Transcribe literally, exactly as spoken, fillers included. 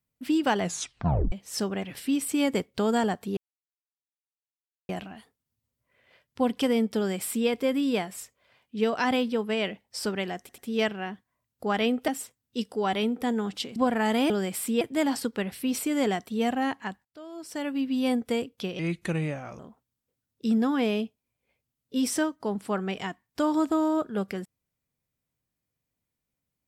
Viva la superficie de toda la tierra. Porque dentro de siete días yo haré llover sobre la tierra cuarenta y cuarenta noches. Borraré de siete de la superficie de la tierra a todo ser viviente que he creado. Y Noé hizo conforme a todo lo que el